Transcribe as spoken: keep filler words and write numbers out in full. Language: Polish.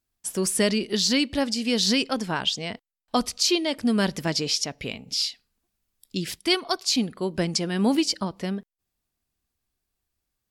z tą serii Żyj prawdziwie, żyj odważnie, odcinek numer dwadzieścia pięć. I w tym odcinku będziemy mówić o tym,